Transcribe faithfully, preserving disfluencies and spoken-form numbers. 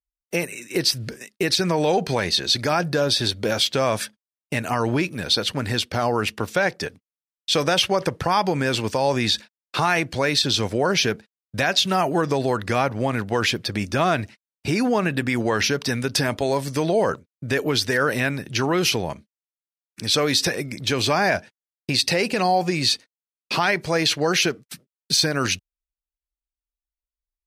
And it's it's in the low places. God does his best stuff in our weakness. That's when his power is perfected. So that's what the problem is with all these high places of worship. That's not where the Lord God wanted worship to be done. He wanted to be worshiped in the temple of the Lord that was there in Jerusalem. And so he's ta- Josiah, he's taken all these high place worship centers